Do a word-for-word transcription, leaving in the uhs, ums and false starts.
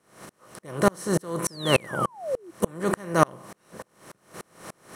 两到四周之内，我们就看到